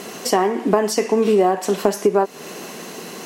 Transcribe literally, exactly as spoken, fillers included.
Aquest any van ser convidats al festival